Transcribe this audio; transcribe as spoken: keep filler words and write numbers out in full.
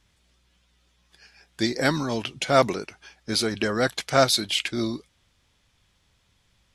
The Emerald Tablet is a direct passage to